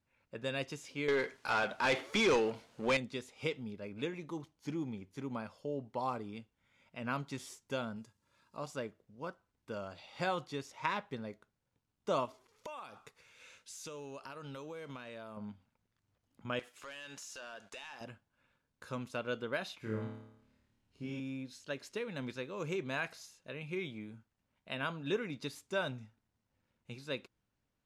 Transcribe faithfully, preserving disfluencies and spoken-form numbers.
And then I just hear, uh, I feel wind just hit me, like literally go through me, through my whole body. And I'm just stunned. I was like, what the hell just happened? Like, the fuck? So out of nowhere, my um, my friend's uh, dad comes out of the restroom. He's like staring at me. He's like, oh, hey, Max, I didn't hear you. And I'm literally just stunned. And he's like,